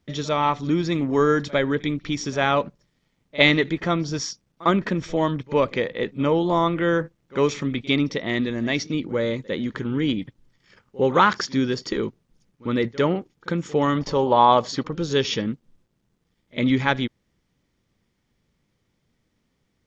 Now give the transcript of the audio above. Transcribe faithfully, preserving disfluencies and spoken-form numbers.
edges off, losing words by ripping pieces out, and it becomes this unconformed book. It, it no longer goes from beginning to end in a nice, neat way that you can read. Well, rocks do this too. When they don't conform to the law of superposition, and you have